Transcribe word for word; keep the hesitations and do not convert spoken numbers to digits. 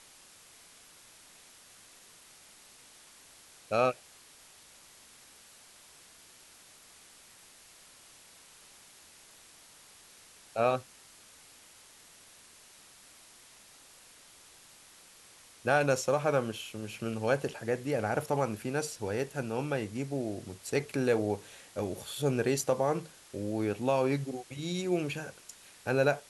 اه. اه. لا انا الصراحه انا مش مش من هواة الحاجات دي. انا عارف طبعا ان في ناس هوايتها ان هم يجيبوا موتوسيكل و... وخصوصا ريس طبعا، ويطلعوا يجروا بيه ومش عارف. انا لا.